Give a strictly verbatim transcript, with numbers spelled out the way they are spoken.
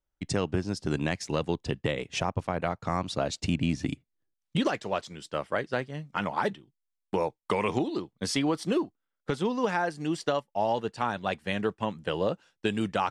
retail business to the next level today. Shopify.com slash TDZ. You like to watch new stuff, right, Zygang? I know I do. Well, go to Hulu and see what's new. Because Hulu has new stuff all the time, like Vanderpump Villa, the new doc